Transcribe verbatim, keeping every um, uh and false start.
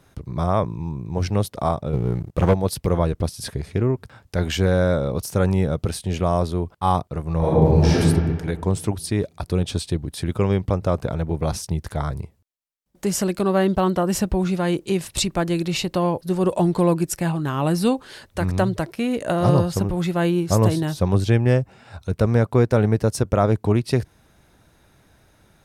má možnost a pravomoc provádět plastický chirurg, takže odstraní prsní žlázu a rovnou může přistoupit k rekonstrukci, a to nejčastěji buď silikonové implantáty, anebo vlastní tkání. Ty silikonové implantáty se používají i v případě, když je to z důvodu onkologického nálezu, tak mm. tam taky uh, ano, se sam, používají ano, stejné. Samozřejmě, ale tam jako je ta limitace právě kolik těch